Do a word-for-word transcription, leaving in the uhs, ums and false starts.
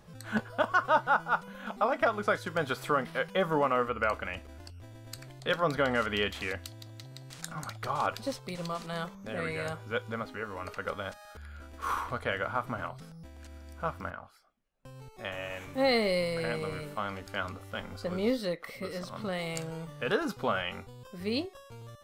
I like how it looks like Superman's just throwing everyone over the balcony. Everyone's going over the edge here. Oh my god. Just beat him up now. There, there we go. go. That, there must be everyone if I got that. Whew, okay, I got half my health. Half my health. And hey, apparently we finally found the thing. So the music is on. playing. It is playing. V?